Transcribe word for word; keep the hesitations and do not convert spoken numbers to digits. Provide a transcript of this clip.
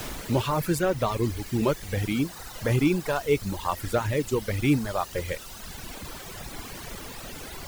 محافظہ دارالحکومت بحرین بحرین کا ایک محافظہ ہے جو بحرین میں واقع ہے۔